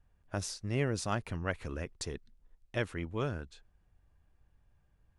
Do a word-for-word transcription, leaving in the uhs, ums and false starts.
As near as I can recollect it, every word.